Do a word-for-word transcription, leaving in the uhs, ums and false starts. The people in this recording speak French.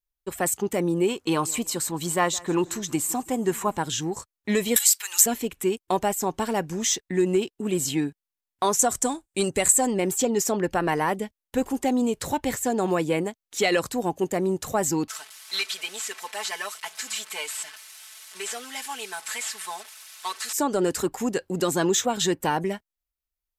surface contaminée et ensuite sur son visage que l'on touche des centaines de fois par jour, le virus peut nous infecter en passant par la bouche, le nez ou les yeux. En sortant, une personne, même si elle ne semble pas malade, peut contaminer trois personnes en moyenne, qui à leur tour en contaminent trois autres. L'épidémie se propage alors à toute vitesse. Mais en nous lavant les mains très souvent, en toussant dans notre coude ou dans un mouchoir jetable,